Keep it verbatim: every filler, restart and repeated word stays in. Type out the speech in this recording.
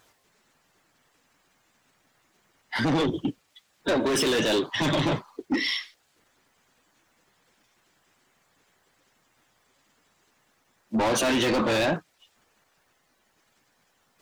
पूछ ले चल। बहुत सारी जगह पे है।